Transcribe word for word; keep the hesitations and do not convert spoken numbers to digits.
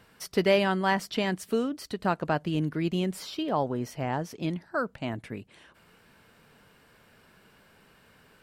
Today on Last Chance Foods to talk about the ingredients she always has in her pantry.